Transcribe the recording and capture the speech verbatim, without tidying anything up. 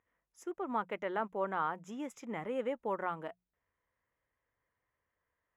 Super market எல்லாம் போனா GST நிறையவே போடுறாங்க.